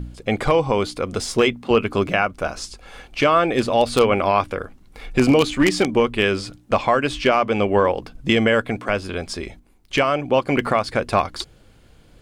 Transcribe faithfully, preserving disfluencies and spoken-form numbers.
and co-host of the Slate Political Gabfest. John is also an author. His most recent book is The Hardest Job in the World, The American Presidency. John, welcome to Crosscut Talks.